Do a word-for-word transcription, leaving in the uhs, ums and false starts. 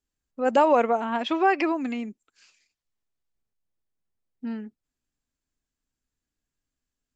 بدور بقى هشوف بقى اجيبه منين. مم.